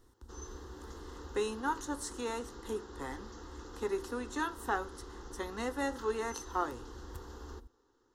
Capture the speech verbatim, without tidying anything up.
Beino Trotsgiaeth Peipen, ceir ei llwydion ffawt tangnefedd fwyell hoe.